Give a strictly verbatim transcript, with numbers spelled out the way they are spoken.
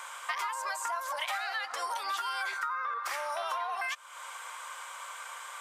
I ask myself, what am I doing here? Oh.